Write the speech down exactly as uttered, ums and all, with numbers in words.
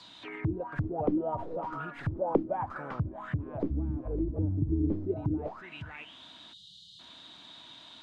We looking for a love, something he can fall back on. Yeah, wow, but he wants to do the city like, city like.